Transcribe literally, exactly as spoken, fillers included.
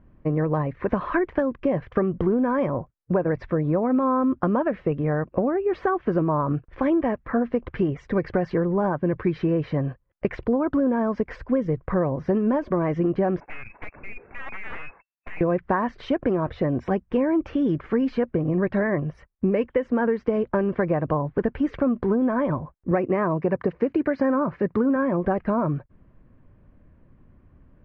in your life with a heartfelt gift from Blue Nile. Whether it's for your mom, a mother figure, or yourself as a mom, find that perfect piece to express your love and appreciation. Explore Blue Nile's exquisite pearls and mesmerizing gems. Enjoy fast shipping options like guaranteed free shipping and returns. Make this Mother's Day unforgettable with a piece from Blue Nile. Right now, get up to fifty percent off at Blue Nile dot com.